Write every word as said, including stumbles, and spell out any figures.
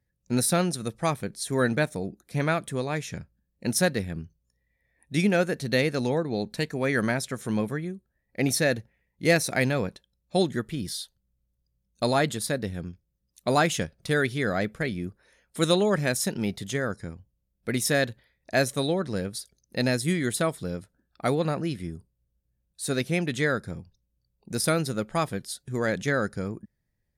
And the sons of the prophets who were in Bethel came out to Elisha, and said to him, Do you know that today the Lord will take away your master from over you? And he said, Yes, I know it. Hold your peace. Elijah said to him, Elisha, tarry here, I pray you, for the Lord has sent me to Jericho. But he said, As the Lord lives, and as you yourself live, I will not leave you. So they came to Jericho. The sons of the prophets who were at Jericho